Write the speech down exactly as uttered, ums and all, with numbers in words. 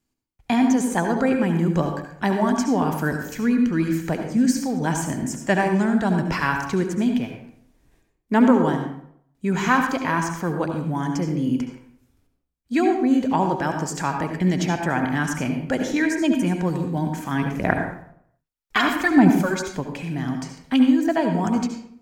And to celebrate my new book, I want to offer three brief but useful lessons that I learned on the path to its making. Number one, you have to ask for what you want and need. You'll read all about this topic in the chapter on asking, but here's an example you won't find there. After my first book came out, I knew that I wanted to